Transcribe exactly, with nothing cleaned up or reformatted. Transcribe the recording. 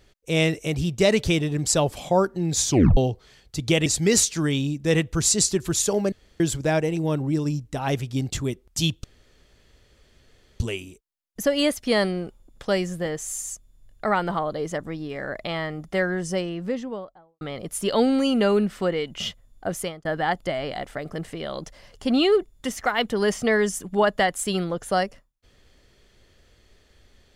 And, and he dedicated himself heart and soul to get his mystery that had persisted for so many years without anyone really diving into it deeply. So E S P N plays this around the holidays every year, and there's a visual element. It's the only known footage of Santa that day at Franklin Field. Can you describe to listeners what that scene looks like?